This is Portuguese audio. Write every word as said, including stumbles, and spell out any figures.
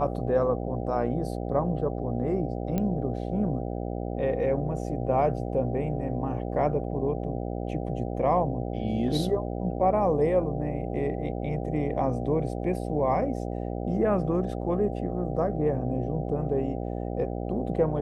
fato dela contar isso para um japonês em Hiroshima é, é uma cidade também, né, marcada por outro tipo de trauma. Isso. Cria um paralelo, né, entre as dores pessoais e as dores coletivas da guerra, né, juntando aí é, tudo que a mulher